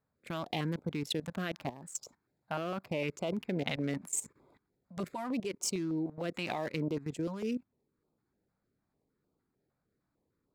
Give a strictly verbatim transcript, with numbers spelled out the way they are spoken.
and the producer of the podcast. Okay, Ten Commandments. Before we get to what they are individually,